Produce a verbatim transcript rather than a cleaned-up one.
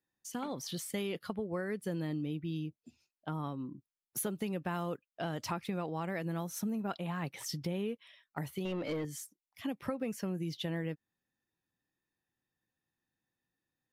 selves. Just say a couple words and then maybe um, something about, uh, talk to me about water, and then also something about A I. Because today our theme is kind of probing some of these generative